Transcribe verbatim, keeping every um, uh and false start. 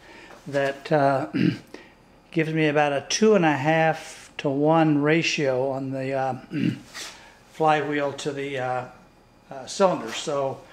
that uh, gives me about a two and a half to one ratio on the uh, flywheel to the uh, uh, cylinders. So